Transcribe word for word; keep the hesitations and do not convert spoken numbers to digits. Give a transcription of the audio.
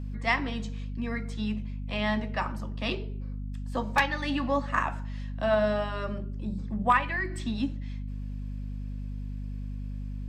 damage in your teeth and gums, okay? So finally you will have um, whiter teeth,